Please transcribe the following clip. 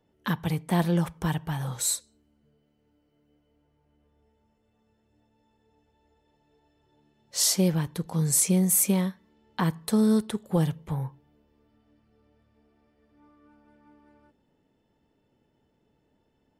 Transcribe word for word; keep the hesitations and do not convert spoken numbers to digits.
apretar los párpados. Lleva tu conciencia a todo tu cuerpo.